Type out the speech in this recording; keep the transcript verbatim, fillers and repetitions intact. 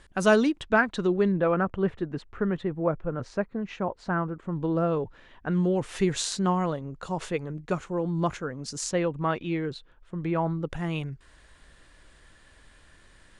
As I leaped back to the window and uplifted this primitive weapon, a second shot sounded from below, and more fierce snarling, coughing, and guttural mutterings assailed my ears from beyond the pane.